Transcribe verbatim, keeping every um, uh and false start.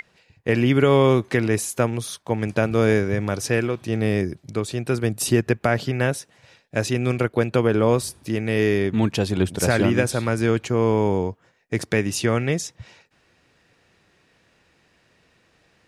El libro que les estamos comentando de, de Marcelo tiene doscientas veintisiete páginas. Haciendo un recuento veloz, tiene muchas ilustraciones, salidas a más de ocho expediciones.